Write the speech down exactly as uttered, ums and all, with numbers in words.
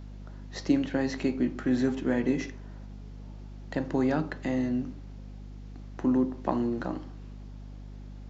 Steamed Rice Cake with Preserved Radish, Tempoyak and Pulut Panggang